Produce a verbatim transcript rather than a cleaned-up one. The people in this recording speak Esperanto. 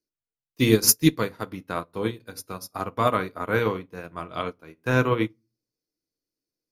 Ties tipaj habitatoj estas arbaraj areoj de malaltaj teroj.